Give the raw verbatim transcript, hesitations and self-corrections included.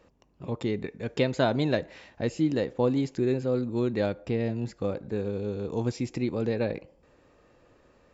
Okay, the, the camps ah. I mean like I see like poly students all go their camps, got the overseas trip all that right?